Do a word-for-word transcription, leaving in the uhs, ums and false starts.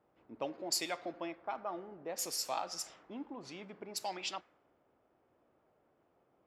Então o conselho acompanha cada uma dessas fases, inclusive, principalmente na